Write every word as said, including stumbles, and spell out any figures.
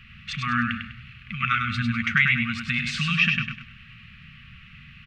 learned when I was in my training was the solution to